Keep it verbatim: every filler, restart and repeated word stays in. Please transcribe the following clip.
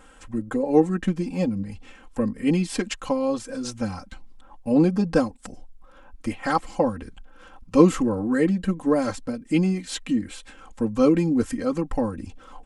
would go over to the enemy from any such cause as that. Only the doubtful, the half-hearted, those who are ready to grasp at any excuse for voting with the other party,